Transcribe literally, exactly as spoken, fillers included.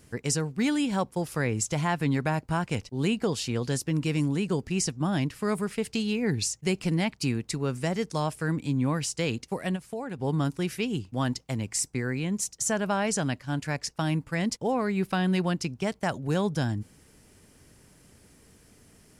is a really helpful phrase to have in your back pocket. Legal Shield has been giving legal peace of mind for over fifty years. They connect you to a vetted law firm in your state for an affordable monthly fee. Want an experienced set of eyes on a contract's fine print, or you finally want to get that will done?